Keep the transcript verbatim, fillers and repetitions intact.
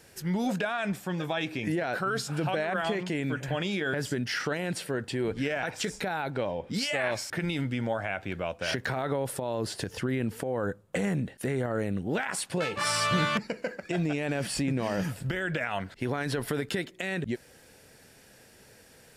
It's moved on from the Vikings. Yeah, the curse the bad kicking for twenty years has been transferred to yes. Chicago. Yes, so, couldn't even be more happy about that. Chicago falls to three and four, and they are in last place in the N F C North. Bear down. He lines up for the kick, and you